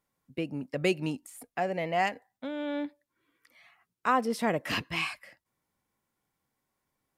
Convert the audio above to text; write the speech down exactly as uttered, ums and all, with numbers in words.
big the big meats. Other than that, mm, I'll just try to cut back.